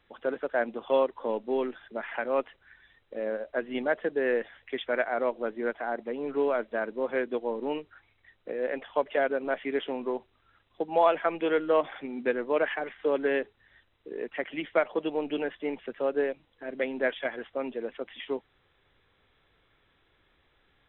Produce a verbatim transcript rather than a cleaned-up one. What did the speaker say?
مختلف قندهار، کابل و هرات عزیمت به کشور عراق و زیارت اربعین رو از درگاه دوقارون انتخاب کردن مسیرشون رو. خب ما الحمدلله به روال هر سال تکلیف بر خودمون دونستیم ستاد اربعین در شهرستان جلساتش رو